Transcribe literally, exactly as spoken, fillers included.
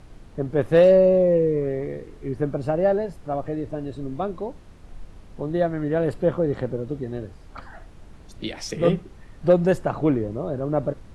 Empecé, hice empresariales, trabajé diez años en un banco. Un día me miré al espejo y dije, pero ¿tú quién eres? Hostia, ¿sí? ¿Dónde, ¿Dónde está Julio? ¿No? Era una persona